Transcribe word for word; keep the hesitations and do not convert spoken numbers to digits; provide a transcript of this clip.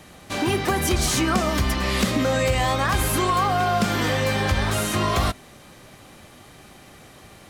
Не потечет, но я назло.